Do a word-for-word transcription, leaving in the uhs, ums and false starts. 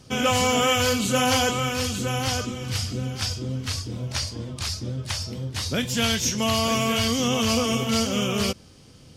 به چشمان